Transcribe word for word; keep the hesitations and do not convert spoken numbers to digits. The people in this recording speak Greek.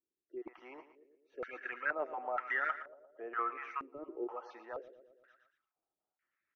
Και εκεί, σε μετρημένα δωμάτια, περιορίζονταν ο Βασιλιάς